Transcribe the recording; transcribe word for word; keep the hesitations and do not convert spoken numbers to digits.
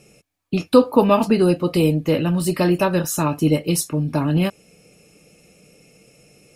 Il tocco morbido e potente, la musicalità versatile e spontanea